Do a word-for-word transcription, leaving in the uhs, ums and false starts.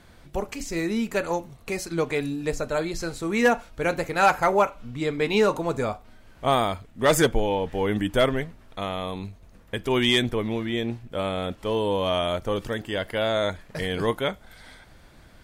¿Por qué se dedican o qué es lo que les atraviesa en su vida? Pero antes que nada, Howard, bienvenido, ¿cómo te va? Ah, gracias por, por invitarme. Um, estoy bien, estoy muy bien. Uh, todo, uh, todo tranqui acá en Roca.